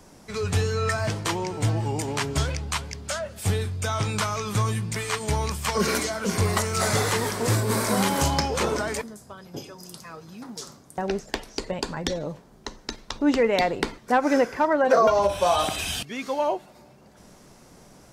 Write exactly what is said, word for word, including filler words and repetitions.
I always spank my dough. Who's your daddy? Now we're gonna cover that. Oh fuck. V go off.